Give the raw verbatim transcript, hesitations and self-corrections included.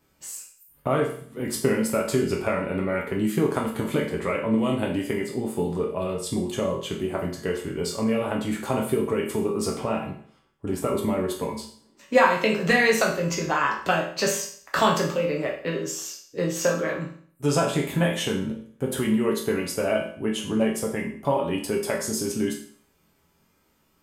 I've experienced that too as a parent in America, and you feel kind of conflicted, right? On the one hand, you think it's awful that a small child should be having to go through this. On the other hand, you kind of feel grateful that there's a plan. At least that was my response. Yeah, I think there is something to that, but just contemplating it is is so grim. There's actually a connection between your experience there, which relates, I think, partly to Texas's loose